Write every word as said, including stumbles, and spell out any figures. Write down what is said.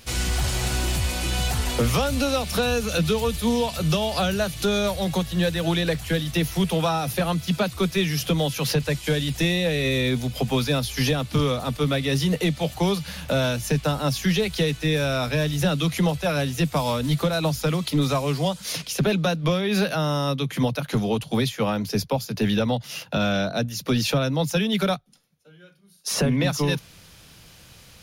vingt-deux heures treize, de retour dans l'after. On continue à dérouler l'actualité foot. On va faire un petit pas de côté justement sur cette actualité et vous proposer un sujet un peu, un peu magazine. Et pour cause, euh, c'est un, un sujet qui a été réalisé, un documentaire réalisé par Nicolas Lansalo qui nous a rejoint, qui s'appelle Bad Boys. Un documentaire que vous retrouvez sur A M C Sport. C'est évidemment euh, à disposition à la demande. Salut Nicolas. Salut à tous. Salut, merci Nico. D'être